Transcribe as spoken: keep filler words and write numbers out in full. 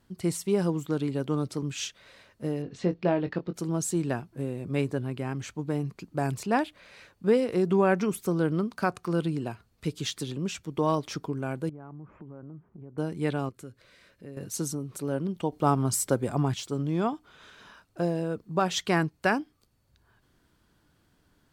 tesviye havuzlarıyla donatılmış e, setlerle kapatılmasıyla e, meydana gelmiş bu bent, bentler ve e, duvarcı ustalarının katkılarıyla pekiştirilmiş bu doğal çukurlarda yağmur sularının ya da yeraltı e, sızıntılarının toplanması tabii amaçlanıyor. E, başkentten